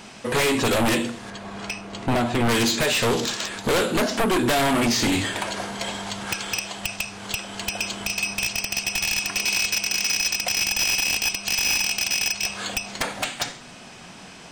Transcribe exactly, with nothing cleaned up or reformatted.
painted on it, nothing really special. But let's put it down and see.